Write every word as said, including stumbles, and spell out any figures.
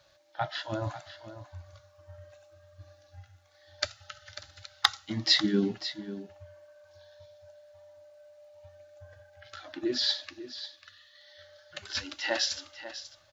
add file, add file into to copy this, this, and say test, test.